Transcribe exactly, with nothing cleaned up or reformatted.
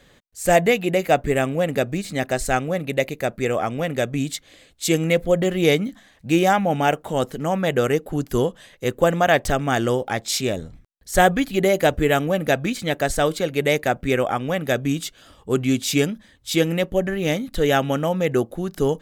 Saa adek gi dakika piero ang'wen gabich nyaka saa ang'wen gi dakika piero ang'wen gabich, chieng' ne pod rieny gi yamo mar koth nomedore kutho e kwan mar atamalo achiel. Saa abich gi dakika piero ang'wen gabich nyaka saa auchiel gi dakika piero ang'wen gabich odiechieng', chieng' ne pod rieny to yamo nomedo kutho